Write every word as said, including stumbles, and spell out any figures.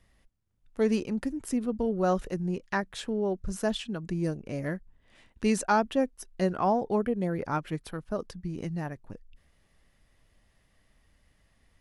For the inconceivable wealth in the actual possession of the young heir, these objects and all ordinary objects were felt to be inadequate.